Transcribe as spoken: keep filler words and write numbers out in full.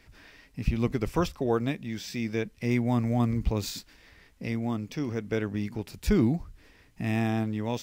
If you look at the first coordinate, you see that a one one plus a one two had better be equal to two. And you also